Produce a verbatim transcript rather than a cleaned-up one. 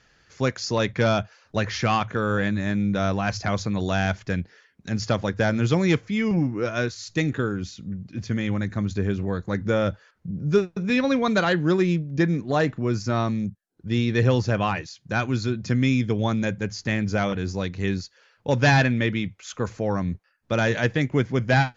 flicks like uh, like Shocker and and uh, Last House on the Left and and stuff like that. And there's only a few uh, stinkers to me when it comes to his work. Like the the the only one that I really didn't like was um the The Hills Have Eyes. That was uh, to me the one that that stands out as like his well that and maybe Scriphorum. But I, I think with with that